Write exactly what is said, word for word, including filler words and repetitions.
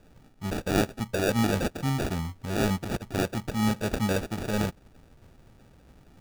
Und da ist die beiden ja Team drin. Ja, und das ist die Team, das meistens eine